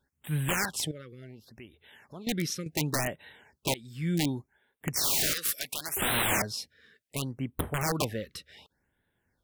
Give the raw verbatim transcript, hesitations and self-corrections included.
That's what I want it to be. I want it to be something that that you could self-identify as and be proud of it.